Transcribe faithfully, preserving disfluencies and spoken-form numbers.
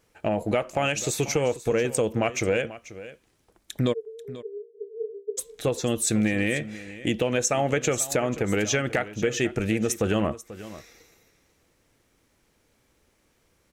Ама когато това нещо се случва в поредица от мачове, но собственото си мнение, и то не само вече в социалните мрежи, ами както беше и преди на стадиона.